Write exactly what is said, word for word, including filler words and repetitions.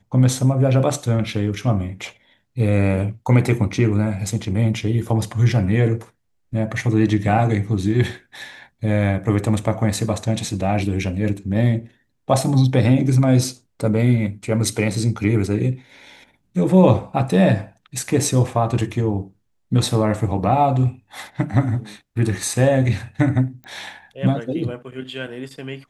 Começamos a viajar bastante aí ultimamente. É, comentei contigo, né, recentemente aí, fomos para o Rio de Janeiro, né, para o show da Lady Gaga, inclusive. É, aproveitamos para conhecer bastante a cidade do Rio de Janeiro também. Passamos uns perrengues, mas também tivemos experiências incríveis aí. Eu vou até esquecer o fato de que o meu celular foi roubado, Hum. vida que segue. É, Mas pra quem vai aí, pro Rio de Janeiro, isso é meio que